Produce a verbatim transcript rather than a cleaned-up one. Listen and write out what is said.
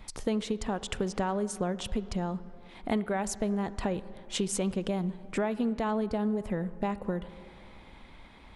The thing she touched was Dolly's large pigtail, and grasping that tight, she sank again, dragging Dolly down with her, backward.